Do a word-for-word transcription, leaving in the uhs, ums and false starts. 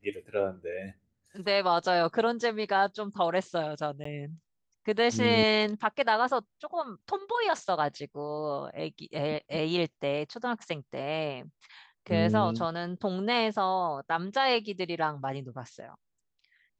얘기를 들었는데. 네, 맞아요. 그런 재미가 좀 덜했어요, 저는. 그 음, 대신 밖에 나가서 조금 톰보이였어가지고, 애기, 애, 애일 때, 초등학생 때. 그래서 음, 저는 동네에서 남자 애기들이랑 많이 놀았어요.